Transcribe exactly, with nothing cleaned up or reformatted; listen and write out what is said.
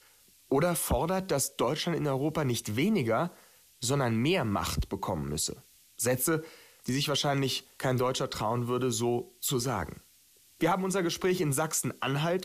Oder fordert, dass Deutschland in Europa nicht weniger, sondern mehr Macht bekommen müsse. Sätze, die sich wahrscheinlich kein Deutscher trauen würde, so zu sagen. Wir haben unser Gespräch in Sachsen-Anhalt